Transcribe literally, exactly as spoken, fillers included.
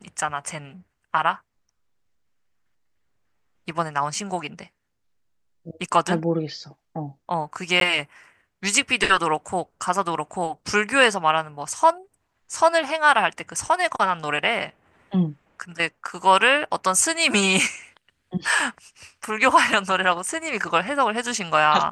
있잖아, 젠. 알아? 이번에 나온 신곡인데. 잘 있거든? 모르겠어. 어. 어, 그게 뮤직비디오도 그렇고, 가사도 그렇고, 불교에서 말하는 뭐 선? 선을 행하라 할 때 그 선에 관한 노래래. 응. 근데 그거를 어떤 스님이, 응. 불교 관련 노래라고 스님이 그걸 해석을 해주신 아, 거야.